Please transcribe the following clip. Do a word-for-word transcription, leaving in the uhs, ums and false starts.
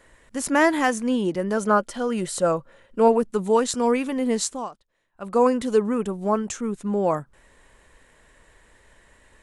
This man has need, and does not tell you so, nor with the voice, nor even in his thought, of going to the root of one truth more.